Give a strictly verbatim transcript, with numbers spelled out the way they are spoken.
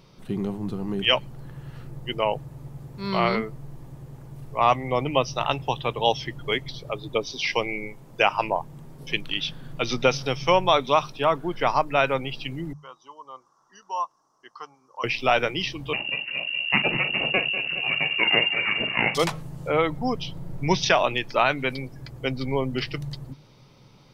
kriegen auf unsere Mail. Ja, genau. Mhm. Weil wir haben noch niemals eine Antwort darauf gekriegt. Also das ist schon der Hammer, finde ich. Also dass eine Firma sagt, ja gut, wir haben leider nicht genügend Versionen über, wir können euch leider nicht unterstützen. Äh, gut, muss ja auch nicht sein, wenn, wenn sie nur einen bestimmten